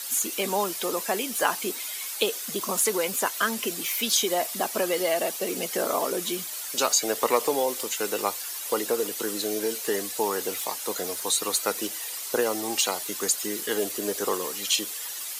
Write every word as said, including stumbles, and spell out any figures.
sì, e molto localizzati e di conseguenza anche difficile da prevedere per i meteorologi. Già, se ne è parlato molto, cioè della qualità delle previsioni del tempo e del fatto che non fossero stati preannunciati questi eventi meteorologici.